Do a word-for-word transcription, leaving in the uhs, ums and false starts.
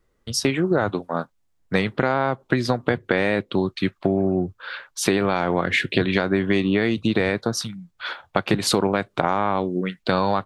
nem ser julgado, mano. Nem pra prisão perpétua, tipo, sei lá, eu acho que ele já deveria ir direto, assim, pra aquele soro letal, ou então a